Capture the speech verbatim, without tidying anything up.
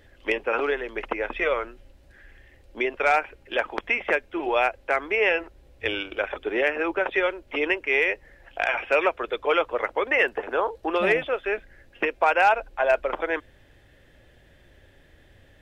mientras dure la investigación, mientras la justicia actúa, también el, las autoridades de educación tienen que hacer los protocolos correspondientes, ¿no? Uno sí. de ellos es separar a la persona